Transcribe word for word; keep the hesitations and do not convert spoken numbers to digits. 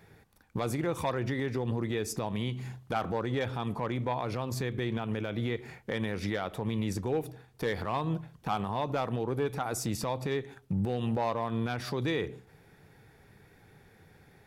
وزیر خارجه جمهوری اسلامی درباره همکاری با آژانس بین‌المللی انرژی اتمی نیز گفت تهران تنها در مورد تأسیسات بمباران نشده